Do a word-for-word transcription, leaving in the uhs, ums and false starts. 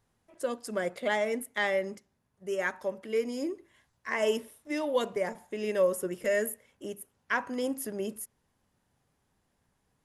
talk to my clients and they are complaining, I feel what they are feeling also because it's happening to me